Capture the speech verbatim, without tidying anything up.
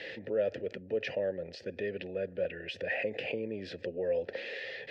breath with the Butch Harmons, the David Ledbetters, the Hank Haneys of the world.